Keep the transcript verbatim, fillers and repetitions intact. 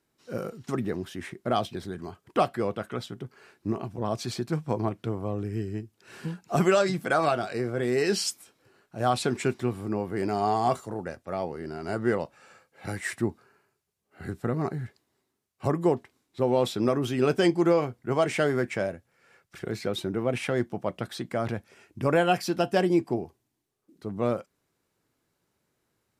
tvrdě musíš, rázně s lidma. Tak jo, takhle se to... No a Poláci si to pamatovali. A byla výprava na Everest a já jsem četl v novinách, Rudé právo jiné nebylo. Já čtu, výprava na Everest. Horgot, zavolal jsem na Ruzí letenku do, do Varšavy večer. Přiletěl jsem do Varšavy, popad taxikáře, do redakce Taterníku. To byl